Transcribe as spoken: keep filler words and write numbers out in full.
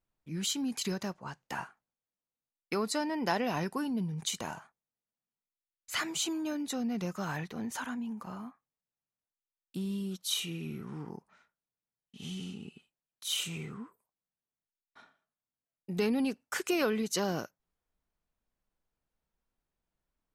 유심히 들여다보았다. 여자는 나를 알고 있는 눈치다. 삼십 년 전에 내가 알던 사람인가? 이지우, 이지우? 내 눈이 크게 열리자